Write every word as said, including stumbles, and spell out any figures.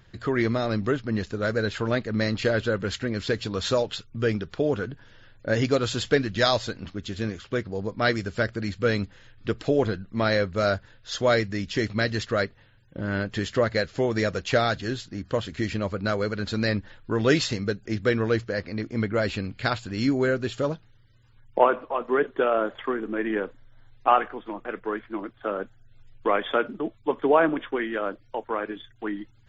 The Courier Mail in Brisbane yesterday about a Sri Lankan man charged over a string of sexual assaults being deported. Uh, he got a suspended jail sentence, which is inexplicable, but maybe the fact that he's being deported may have uh, swayed the Chief Magistrate uh, to strike out four of the other charges. The prosecution offered no evidence and then released him, but he's been released back into immigration custody. Are you aware of this fella? I've, I've read uh, through the media articles and I've had a briefing on it, uh, Ray. So, look, the way in which we uh, operate is we